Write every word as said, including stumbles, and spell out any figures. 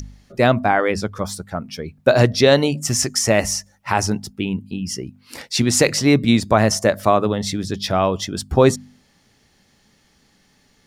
down barriers across the country. But her journey to success hasn't been easy. She was sexually abused by her stepfather when she was a child. She was poisoned